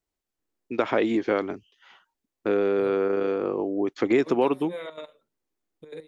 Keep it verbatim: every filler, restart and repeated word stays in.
ده حقيقي فعلًا. آآ، واتفاجئت طب أنت برضه في في